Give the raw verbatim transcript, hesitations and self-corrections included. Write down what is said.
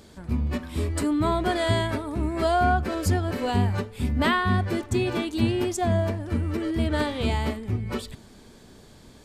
Tout mon bonheur, oh, qu'on se revoit, ma petite église, les mariages.